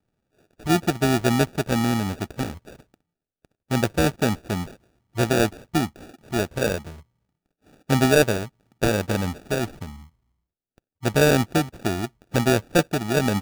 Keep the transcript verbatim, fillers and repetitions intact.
Each of these are mystic and meaning of itself. In the first instance, the word speaks to a bird. In the other, a demonstration. The bear and fig tree can be a separate limb in